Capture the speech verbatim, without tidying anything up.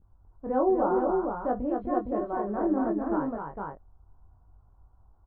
रउआ सभेच्या सर्वांना नमस्कार.